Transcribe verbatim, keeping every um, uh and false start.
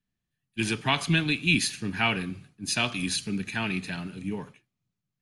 It is approximately east from Howden and southeast from the county town of York.